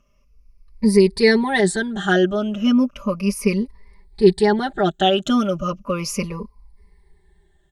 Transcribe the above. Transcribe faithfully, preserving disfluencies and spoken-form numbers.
যেতিয়া মোৰ এজন ভাল বন্ধুৱে মোক ঠগিছিল তেতিয়া মই প্ৰতাৰিত অনুভৱ কৰিছিলোঁ।